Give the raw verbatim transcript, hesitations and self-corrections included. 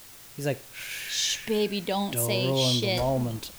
He's like, shh, baby, don't, don't say ruin shit. The moment.